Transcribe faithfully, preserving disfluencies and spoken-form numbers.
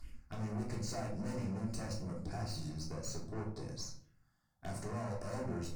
I mean, we could cite many New Testament passages that support this. After all, elders